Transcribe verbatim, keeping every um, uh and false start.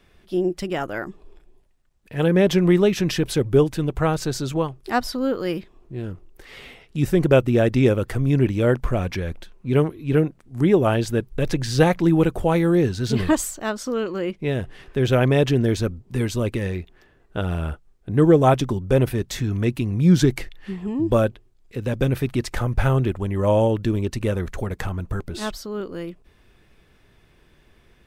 together. And I imagine relationships are built in the process as well. Absolutely. Yeah. You think about the idea of a community art project. You don't you don't realize that that's exactly what a choir is, isn't yes, it? Yes, absolutely. Yeah. There's I imagine there's a there's like a, uh, a neurological benefit to making music, mm-hmm. but that benefit gets compounded when you're all doing it together toward a common purpose. Absolutely.